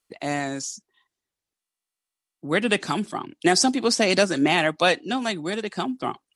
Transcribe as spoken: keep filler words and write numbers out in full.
as, where did it come from? Now, some people say it doesn't matter, but no, like, where did it come from?